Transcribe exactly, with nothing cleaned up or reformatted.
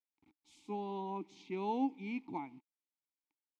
所求已管，